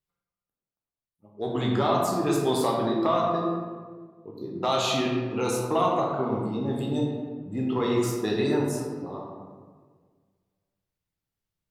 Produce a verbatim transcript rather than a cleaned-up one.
Obligații, responsabilitate, okay. Dar și răsplata când vine, vine dintr-o experiență. Da?